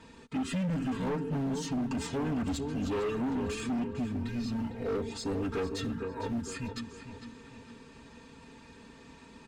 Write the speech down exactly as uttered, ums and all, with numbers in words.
Denn viele Hierarchen und Gefolge des Poseidon und führten in diesem auch seine Gattin Amphitrite.